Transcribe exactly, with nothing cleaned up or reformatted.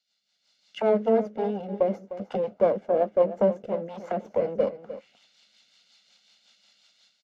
Drivers being investigated for offences can be suspended.